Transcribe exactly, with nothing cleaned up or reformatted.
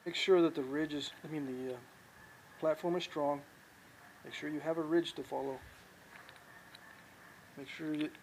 Make sure that the ridge is, I mean the uh, platform is strong. Make sure you have a ridge to follow. Make sure that